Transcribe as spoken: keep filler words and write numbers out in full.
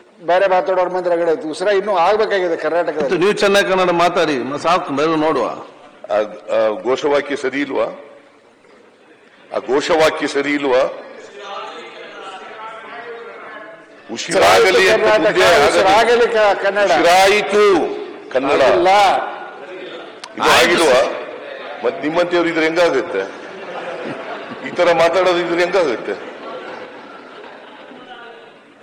ಬೇರೆ ಮಾತಾಡೋರ ಮಂದಿ ರಗಡೆ ಐತಿ. ಉಸಿರ ಇನ್ನೂ ಆಗ್ಬೇಕಾಗಿದೆ ಕರ್ನಾಟಕದಲ್ಲಿ. ನೀವು ಚೆನ್ನಾಗಿ ಕನ್ನಡ ಮಾತಾಡಿ ಸಾಕು, ಬೇರೆ ನೋಡುವ. ಘೋಷವಾಕ್ಯ ಸರಿ ಇಲ್ವಾ? ಆ ಘೋಷವಾಕ್ಯ ಸರಿ ಇಲ್ವಾ? ಉಸಿರಾಗಲಿ ಕನ್ನಡ, ಉಸಿರಾಯಿತು ಕನ್ನಡ ಇದು ಆಗಿಲ್ವಾ? ಮತ್ ನಿಮ್ಮಂತೆಯವ್ರು ಇದ್ರೆ ಹೆಂಗಾಗುತ್ತೆ? ಈ ತರ ಮಾತಾಡೋದಿದ್ರೆ ಹೆಂಗಾಗುತ್ತೆ?